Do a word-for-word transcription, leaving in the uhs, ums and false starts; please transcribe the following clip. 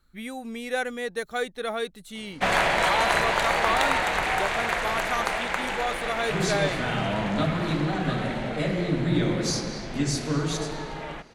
View मिररमे देखैत रहैत छी, खास कऽ तखन जखन पाछाँ सिटी बस रहैत छै।